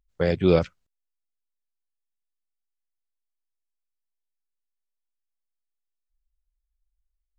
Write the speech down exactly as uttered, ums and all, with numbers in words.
puede ayudar.